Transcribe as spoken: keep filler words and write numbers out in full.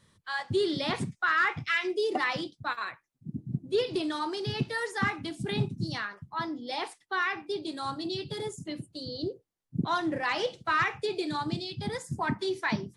uh, the left part and the right part. The denominators are different, Kian. On left part, the denominator is fifteen. On right part, the denominator is forty-five.